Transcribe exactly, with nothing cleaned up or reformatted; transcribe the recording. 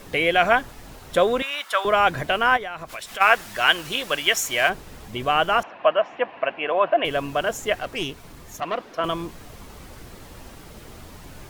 पटेलः चौरीचौराघटनायाः पश्चात् गान्धीवर्यस्य विवादास्पदस्य प्रतिरोधनिलम्बनस्य अपि समर्थनम्